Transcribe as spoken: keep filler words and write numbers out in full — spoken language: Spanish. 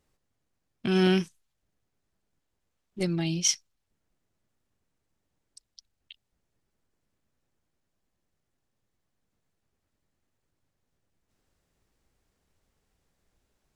Mm, de maíz.